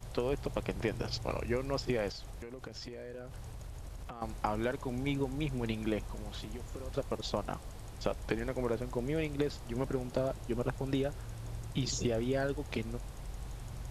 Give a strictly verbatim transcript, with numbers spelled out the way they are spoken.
todo esto para que entiendas. Bueno, yo no hacía eso. Yo lo que hacía era um, hablar conmigo mismo en inglés, como si yo fuera otra persona. O sea, tenía una conversación conmigo en inglés, yo me preguntaba, yo me respondía, y si había algo que no